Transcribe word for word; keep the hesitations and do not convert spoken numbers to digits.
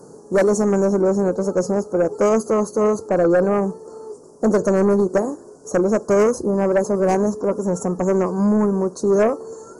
Ya les he mandado saludos en otras ocasiones, pero a todos, todos, todos, para ya no entretenerme ahorita. Saludos a todos y un abrazo grande. Espero que se me estén pasando muy, muy chido.